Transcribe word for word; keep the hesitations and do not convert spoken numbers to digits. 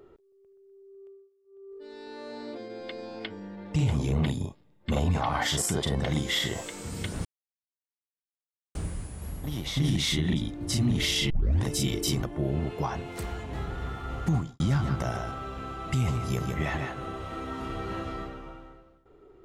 电影里每秒二十四帧的历史，历史历史里经历时的解禁的博物馆，不一样的电影院。